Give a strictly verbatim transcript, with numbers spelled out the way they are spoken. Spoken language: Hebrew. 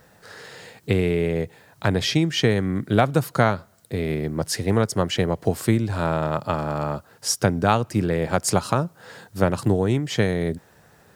אנשים שהם לאו דווקא מצהירים על עצמם שהם הפרופיל הסטנדרטי להצלחה, ואנחנו רואים ש...